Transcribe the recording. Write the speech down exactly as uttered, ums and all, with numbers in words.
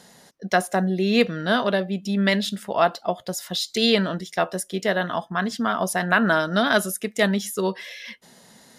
das dann leben, ne? Oder wie die Menschen vor Ort auch das verstehen. Und ich glaube, das geht ja dann auch manchmal auseinander, ne? Also es gibt ja nicht so